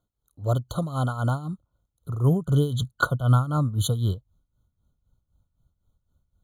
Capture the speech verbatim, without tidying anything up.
वर्धमानानां road rage घटनानां विषये